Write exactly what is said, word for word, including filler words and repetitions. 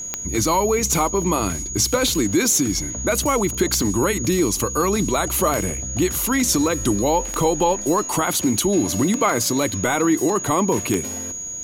is always top of mind, especially this season. That's why we've picked some great deals for early Black Friday. Get free select DeWalt, Cobalt, or Craftsman tools when you buy a select battery or combo kit.